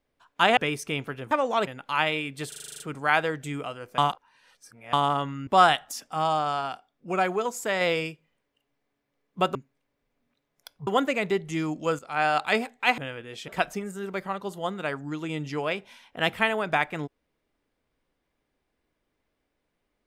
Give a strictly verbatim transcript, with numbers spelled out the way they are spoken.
I have a base game for different. I have a lot of, and I just would rather do other things. Uh, um, but uh, what I will say, but the, the one thing I did do was uh, I I had an edition cutscenes in Xenoblade Chronicles one that I really enjoy, and I kind of went back and